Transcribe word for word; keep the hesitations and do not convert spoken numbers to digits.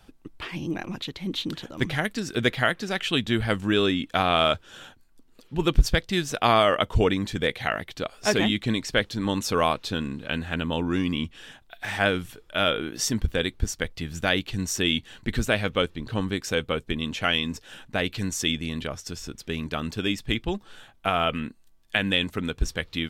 paying that much attention to them. The characters, the characters actually do have really... Uh, Well, the perspectives are according to their character. Okay. So you can expect Montserrat and, and Hannah Mulrooney have uh, sympathetic perspectives. They can see, because they have both been convicts, they've both been in chains, they can see the injustice that's being done to these people. Um, and then from the perspective